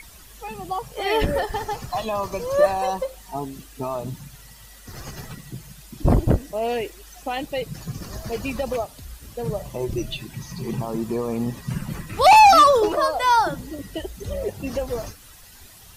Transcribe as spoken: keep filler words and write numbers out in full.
Hello, ganda. I'm gone. Wait, fine, fight. Wait, D, double up. Double up. Hey, big chicks, dude, how are you doing? Woo! Calm down! D, double up.